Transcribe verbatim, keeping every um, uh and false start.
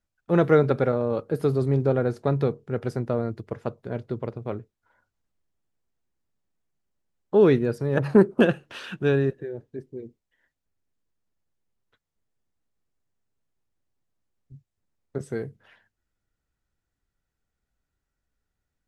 Una pregunta, pero estos dos mil dólares, ¿cuánto representaban en tu, porfa- en tu portafolio? Uy, Dios mío. Durísimo, sí, sí. Pues sí.